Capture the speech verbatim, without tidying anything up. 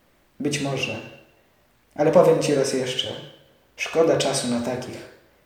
Być może. Ale powiem Ci raz jeszcze. Szkoda czasu na takich.